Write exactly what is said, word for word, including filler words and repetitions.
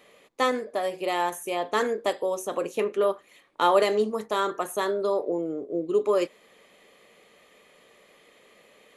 tanta desgracia, tanta cosa. Por ejemplo, ahora mismo estaban pasando un, un grupo de